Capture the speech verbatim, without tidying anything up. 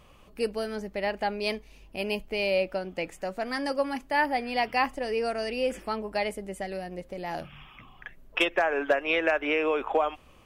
¿Qué podemos esperar también en este contexto? Fernando, ¿cómo estás? Daniela Castro, Diego Rodríguez y Juan Cucarese te saludan de este lado. ¿Qué tal, Daniela, Diego y Juan?